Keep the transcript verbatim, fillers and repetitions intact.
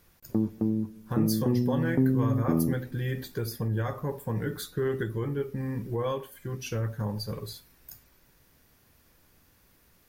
Hans von Sponeck war Ratsmitglied des von Jakob von Uexküll gegründeten World Future Councils.